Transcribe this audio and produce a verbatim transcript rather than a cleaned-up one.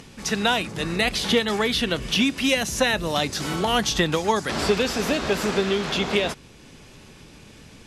Tonight, the next generation of G P S satellites launched into orbit. So this is it. This is the new G P S.